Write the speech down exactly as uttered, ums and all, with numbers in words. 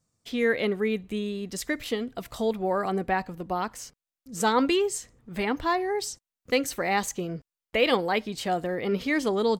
here and read the description of Cold War on the back of the box. Zombies? Vampires? Thanks for asking. They don't like each other, and here's a little